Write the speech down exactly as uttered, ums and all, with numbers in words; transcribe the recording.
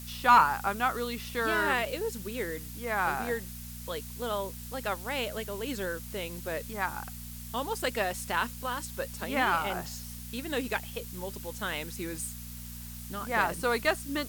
shot. I'm not really sure. Yeah, it was weird. Yeah. A weird, like, little, like a ray, like a laser thing, but. Yeah. Almost like a staff blast, but tiny. Yeah. And even though he got hit multiple times, he was not yeah, dead. So I guess Mint